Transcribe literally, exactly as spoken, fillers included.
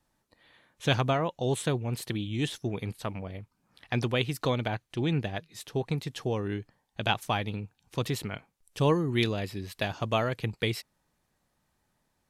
So Haibara also wants to be useful in some way, and the way he's gone about doing that is talking to Toru about fighting Fortissimo. Toru realizes that Haibara can basically